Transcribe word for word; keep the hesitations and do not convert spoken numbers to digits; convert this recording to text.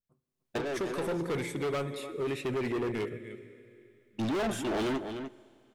Evet, çok kafamı karıştırıyor. Ben hiç öyle şeyleri gelemiyorum. Biliyor musun onun, onun